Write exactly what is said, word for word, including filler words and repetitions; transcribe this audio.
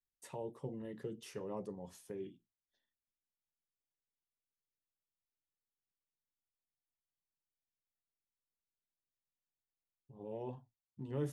操控那颗球要怎么飞。哦，你会